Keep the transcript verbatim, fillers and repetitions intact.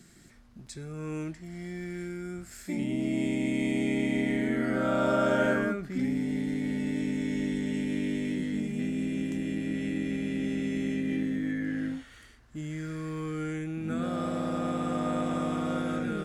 Don't you fear I'll be here. You're not